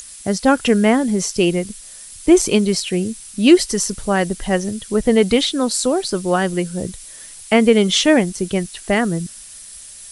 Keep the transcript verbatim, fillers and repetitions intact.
As Doctor Mann has stated, this industry used to supply the peasant with an additional source of livelihood and an insurance against famine.